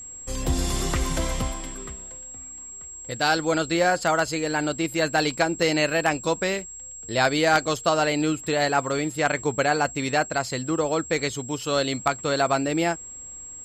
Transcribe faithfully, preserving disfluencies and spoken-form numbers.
¿Qué tal? Buenos días. Ahora siguen las noticias de Alicante en Herrera en COPE. Le había costado a la industria de la provincia recuperar la actividad tras el duro golpe que supuso el impacto de la pandemia.